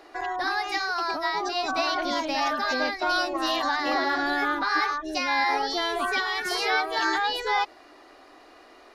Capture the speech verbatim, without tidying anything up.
が出てきてこんにちは。